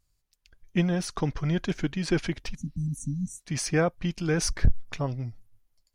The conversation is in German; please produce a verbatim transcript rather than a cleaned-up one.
Innes komponierte für diese fiktiven Band Songs, die sehr Beatlesque klangen.